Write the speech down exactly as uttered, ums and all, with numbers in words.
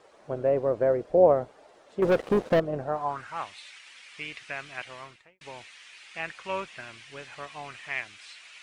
When they were very poor, she would keep them in her own house, feed them at her own table, and clothe them with her own hands.